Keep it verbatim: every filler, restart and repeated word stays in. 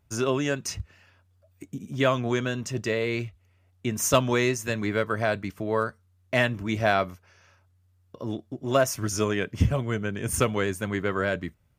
resilient young women today in some ways than we've ever had before, and we have less resilient young women in some ways than we've ever had before.